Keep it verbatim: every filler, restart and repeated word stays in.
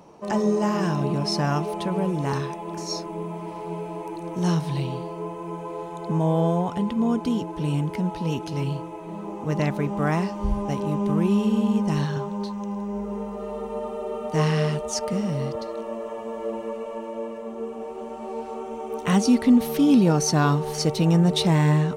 Allow yourself to relax. Lovely. More and more deeply and completely with every breath that you breathe out. That's good. As you can feel yourself sitting in the chair